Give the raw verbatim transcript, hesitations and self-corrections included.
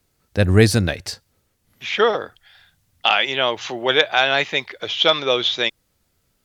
that resonate? Sure. Uh, you know, for what, and I think uh, some of those things